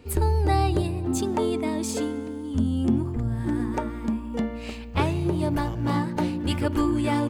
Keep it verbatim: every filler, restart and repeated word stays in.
从那眼睛移到心怀。哎呦妈妈，你可不要